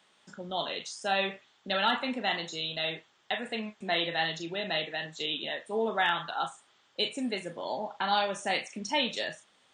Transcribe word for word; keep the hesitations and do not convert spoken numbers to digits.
knowledge. So, you know, when I think of energy, you know, everything's made of energy, we're made of energy, you know, it's all around us, it's invisible, and I always say it's contagious.